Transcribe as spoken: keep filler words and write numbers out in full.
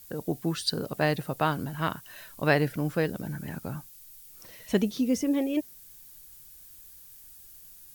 robusthed, og hvad er det for barn, man har, og hvad er det for nogle forældre, man har med at gøre. Så de kigger simpelthen ind